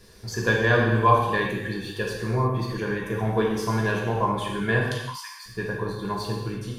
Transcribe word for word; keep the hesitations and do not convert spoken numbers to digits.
C'est agréable de voir qu'il a été plus efficace que moi, puisque j'avais été renvoyé sans ménagement par monsieur le maire, qui pensait que c'était à cause de l'ancienne politique.